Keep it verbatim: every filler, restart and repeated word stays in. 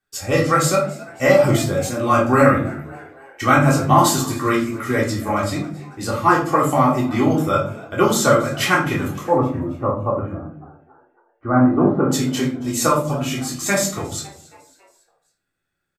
hairdresser, air hostess and librarian. Joanne has a master's degree in creative writing, is a high-profile indie author and also a champion of quality in self-publishing. Joanne is also teaching the Self-Publishing Success course.